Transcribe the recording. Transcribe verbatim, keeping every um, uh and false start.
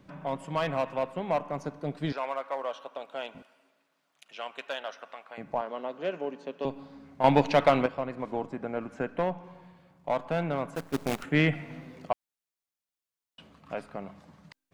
Անցումային հատվածում մարդկանց հետ կնքվի ժամանակավոր աշխատանքային ժամկետային աշխատանքային պայմանագրեր, որից հետո ամբողջական մեխանիզմը գործի դնելուց հետո արդեն նրանց հետ կկնքվի այսքանը։